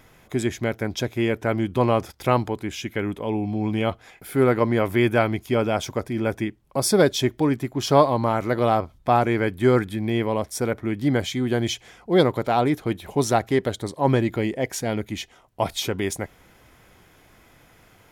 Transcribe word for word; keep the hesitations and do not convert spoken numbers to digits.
közismerten csekély értelmű Donald Trumpot is sikerült alulmúlnia, főleg ami a védelmi kiadásokat illeti. A szövetség politikusa, a már legalább pár éve György név alatt szereplő Gyimesi ugyanis olyanokat állít, hogy hozzá képest az amerikai ex-elnök is agysebésznek